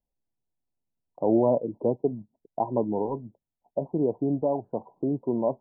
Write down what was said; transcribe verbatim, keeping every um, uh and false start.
هو الكاتب احمد مراد. آسر ياسين بقى وشخصيته، ان